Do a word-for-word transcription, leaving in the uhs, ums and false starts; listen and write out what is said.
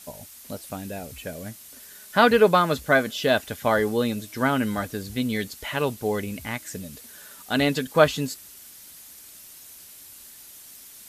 Well, let's find out, shall we? How did Obama's private chef, Tafari Williams, drown in Martha's Vineyard's paddleboarding accident? Unanswered questions...